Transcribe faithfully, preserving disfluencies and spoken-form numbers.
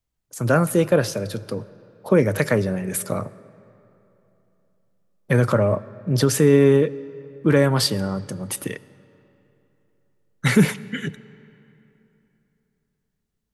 その男性からしたらちょっと声が高いじゃないですか。いや、だから、女性、羨ましいなって思ってて。